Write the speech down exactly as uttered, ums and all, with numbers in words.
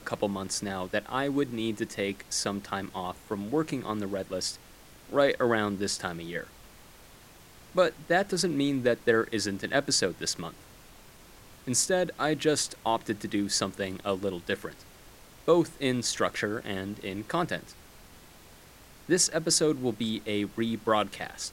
a couple months now that I would need to take some time off from working on the Red List right around this time of year. But that doesn't mean that there isn't an episode this month. Instead, I just opted to do something a little different, both in structure and in content. This episode will be a rebroadcast,